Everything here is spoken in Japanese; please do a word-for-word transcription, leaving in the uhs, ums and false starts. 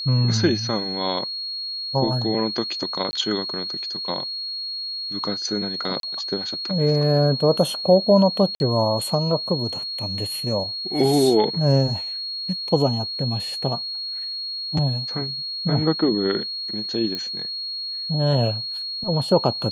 う臼井さん。んは高はい。校の時とか中学の時とか部活何かしてらっしゃったんですか？えーと、私、高校の時は山岳部だったんですよ。おおー、えー、登山やってました。えー山、山ね岳部めっちゃいいですね。ええ面白かった